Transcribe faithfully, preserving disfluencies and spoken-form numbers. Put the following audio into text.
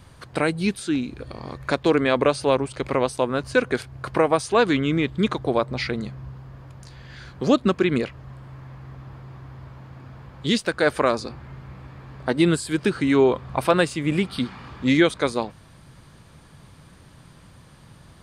традиций, которыми обросла Русская Православная Церковь, к православию не имеют никакого отношения. Вот, например, есть такая фраза. Один из святых, ее Афанасий Великий, ее сказал.